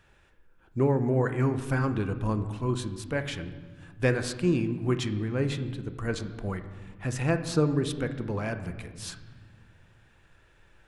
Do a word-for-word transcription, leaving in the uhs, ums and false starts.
nor more ill-founded upon close inspection than a scheme which in relation to the present point has had some respectable advocates.